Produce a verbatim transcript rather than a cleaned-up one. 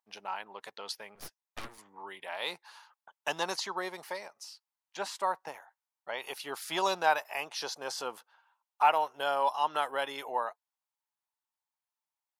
Janine look at those things every day. And then it's your raving fans. Just start there, right? If you're feeling that anxiousness of, I don't know, I'm not ready, or